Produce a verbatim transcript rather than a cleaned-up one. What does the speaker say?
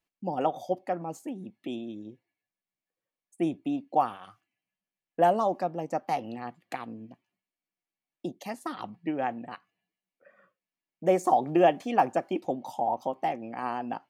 หมอเราคบกันมา สี่ ปี สี่ ปีกว่า แล้วเรากำลังจะแต่งงานกันน่ะ อีกแค่ สาม เดือนน่ะ ใน สอง เดือนที่หลังจากที่ผมขอเขาแต่งงานน่ะ